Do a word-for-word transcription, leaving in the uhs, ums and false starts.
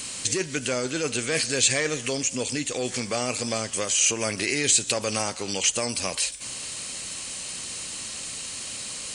Dit beduidde dat de weg des heiligdoms nog niet openbaar gemaakt was, zolang de eerste tabernakel nog stand had.